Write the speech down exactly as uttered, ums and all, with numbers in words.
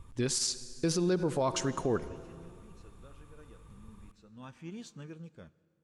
This is a LibriVox recording. Но аферист наверняка.